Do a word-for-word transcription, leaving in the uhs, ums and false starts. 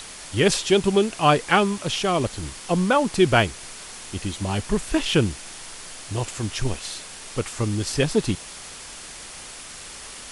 Yes, gentlemen, I am a charlatan, a mountebank. It is my profession, not from choice, but from necessity.